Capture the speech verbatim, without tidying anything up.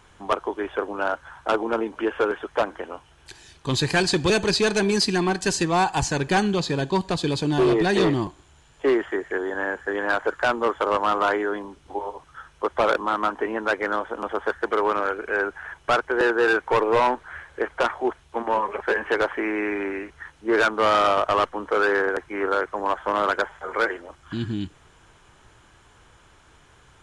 un barco que hizo alguna alguna limpieza de sus tanques, ¿no? Concejal, ¿se puede apreciar también si la marcha se va acercando hacia la costa, hacia la zona sí, de la playa sí. o no? Sí, sí, se viene se viene acercando, el Sardamal ha ido un poco, pues para manteniendo a que no nos acerque, pero bueno, el, el, parte de, del cordón está justo como referencia casi llegando a, a la punta de aquí, la, como la zona de la Casa del Rey, ¿no? Uh-huh.